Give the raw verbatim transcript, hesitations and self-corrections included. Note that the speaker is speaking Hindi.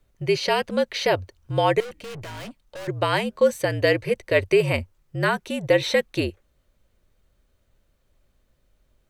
दिशात्मक शब्द मॉडल के दाएं और बाएं को संदर्भित करते हैं, ना कि दर्शक के।